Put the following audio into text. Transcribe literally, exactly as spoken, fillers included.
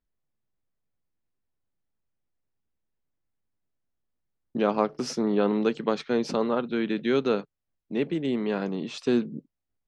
Ya haklısın, yanımdaki başka insanlar da öyle diyor da ne bileyim yani işte